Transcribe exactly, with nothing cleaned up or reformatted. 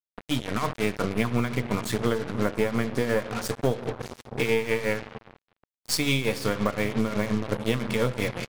¿no? Que también es una que conocí relativamente hace poco. Eh, sí, esto en Barranquilla me quedo que